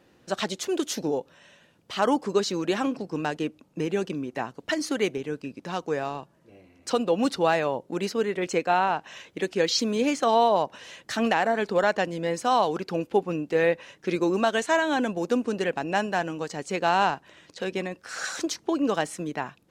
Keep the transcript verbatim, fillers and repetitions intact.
그래서 같이 춤도 추고 바로 그것이 우리 한국 음악의 매력입니다. 그 판소리의 매력이기도 하고요. 전 너무 좋아요. 우리 소리를 제가 이렇게 열심히 해서 각 나라를 돌아다니면서 우리 동포분들 그리고 음악을 사랑하는 모든 분들을 만난다는 것 자체가 저에게는 큰 축복인 것 같습니다.